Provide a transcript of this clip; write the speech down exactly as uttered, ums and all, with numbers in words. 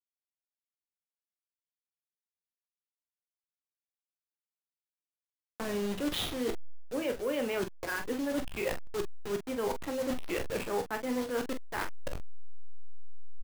嗯，就是我也我也没有加，就是那个卷，我我记得我看那个卷的时候，我发现那个是假的。